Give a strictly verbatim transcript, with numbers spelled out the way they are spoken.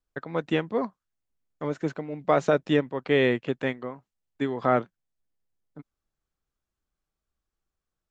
como tiempo. Como es que es como un pasatiempo que, que tengo, dibujar.